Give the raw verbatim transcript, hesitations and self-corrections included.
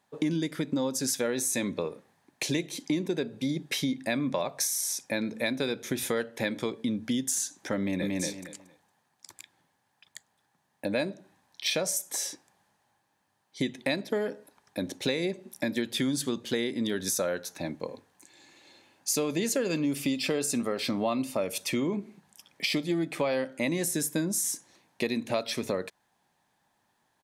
In Liquid Notes is very simple. Click into the B P M box and enter the preferred tempo in beats per minute. And then just hit enter and play, and your tunes will play in your desired tempo. So these are the new features in version one point five point two. Should you require any assistance, get in touch with our